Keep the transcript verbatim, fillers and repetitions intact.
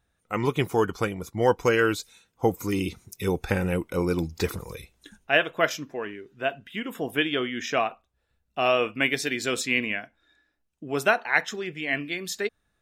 I'm looking forward to playing with more players. Hopefully it will pan out a little differently. I have a question for you. That beautiful video you shot of Megacities Oceania, was that actually the endgame state?